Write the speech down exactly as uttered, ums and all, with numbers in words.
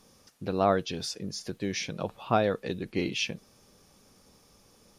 The largest institution of higher education.